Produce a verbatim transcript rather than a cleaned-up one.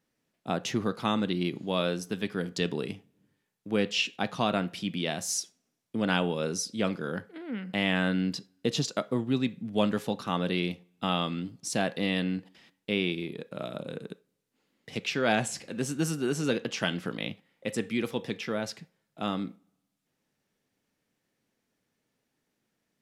uh, to her comedy was The Vicar of Dibley, which I caught on P B S when I was younger. Mm. And it's just a, a really wonderful comedy um, set in a uh, picturesque. This is this is this is a, a trend for me. It's a beautiful picturesque. Um,